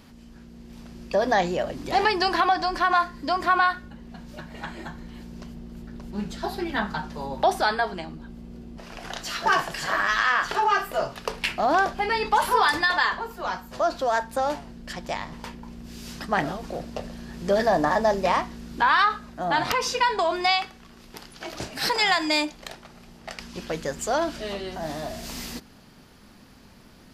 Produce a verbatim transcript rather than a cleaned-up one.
더 나이요 이제. 할머니 눈 감아 눈 감아 눈 감아. 우리 차 소리랑 같아. 버스 왔나 보네 엄마. 차 왔어. 가. 차 왔어. 어? 할머니 버스 왔나 봐. 버스 왔어. 버스 왔어. 가자. 그만하고. 너는 안 왔냐? 나? 어. 난 할 시간도 없네. 큰일 났네. 이뻐졌어? 네. 어.